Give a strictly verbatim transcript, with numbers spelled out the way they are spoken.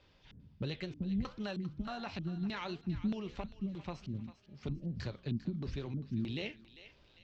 ولكن سميتنا لصالح جميع الفصول فصلا فصلا، وفي الاخر نكبوا في رمات الميلاد